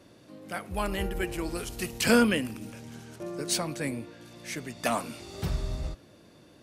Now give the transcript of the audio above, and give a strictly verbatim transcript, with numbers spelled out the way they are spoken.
That one individual that's determined that something should be done.